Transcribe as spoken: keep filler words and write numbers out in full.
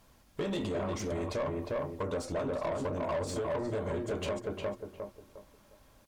Wenige Jahre später, und das Land auch von den Auswirkungen der Weltwirtschaft